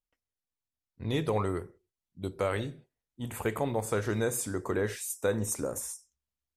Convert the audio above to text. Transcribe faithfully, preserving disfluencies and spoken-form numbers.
Né dans le de Paris, il fréquente dans sa jeunesse le collège Stanislas.